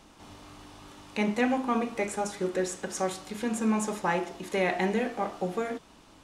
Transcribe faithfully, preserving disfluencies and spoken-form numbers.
Can thermochromic textiles filters absorb different amounts of light if they are under or over